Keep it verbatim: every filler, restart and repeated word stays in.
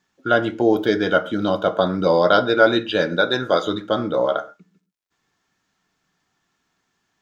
La nipote della più nota Pandora della leggenda del vaso di Pandora.